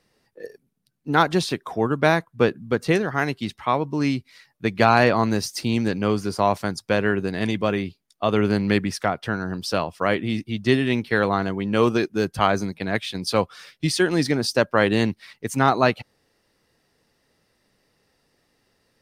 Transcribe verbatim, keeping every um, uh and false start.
not just at quarterback, but but Taylor Heinicke is probably the guy on this team that knows this offense better than anybody other than maybe Scott Turner himself, right? He he did it in Carolina. We know the, the ties and the connection. So he certainly is going to step right in. It's not like